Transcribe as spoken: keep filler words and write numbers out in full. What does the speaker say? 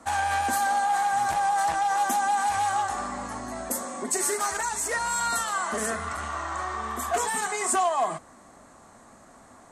Muchísimas gracias. Con permiso.